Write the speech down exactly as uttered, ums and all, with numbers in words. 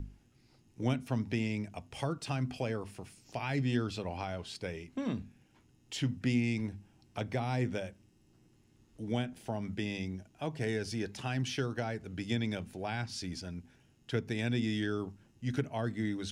went from being a part-time player for five years at Ohio State hmm. to being a guy that went from being, okay, is he a timeshare guy at the beginning of last season to at the end of the year, you could argue he was